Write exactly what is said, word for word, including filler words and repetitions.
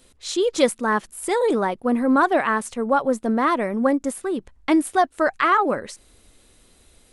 She just laughed silly-like when her mother asked her what was the matter and went to sleep, and slept for hours.